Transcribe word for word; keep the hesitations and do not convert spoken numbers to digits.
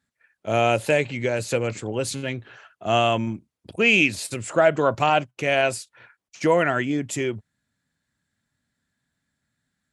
Uh, thank you guys so much for listening. Um, please subscribe to our podcast, join our YouTube